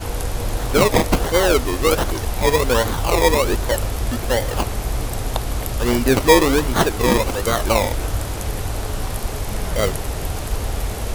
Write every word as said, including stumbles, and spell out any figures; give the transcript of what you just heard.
Don't care the rest of it. I don't know how about the car, because, I mean, this motor wasn't sitting around for that long. And